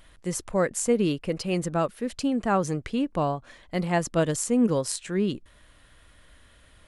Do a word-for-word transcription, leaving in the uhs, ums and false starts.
This port city contains about fifteen thousand people and has but a single street.